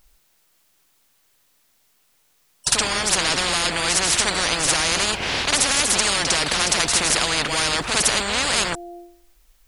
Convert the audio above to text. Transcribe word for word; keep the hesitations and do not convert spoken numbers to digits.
Storms and other loud noises trigger anxiety. In today's Deal or Dead, Contact two's Elliot Weiler puts a new anxiety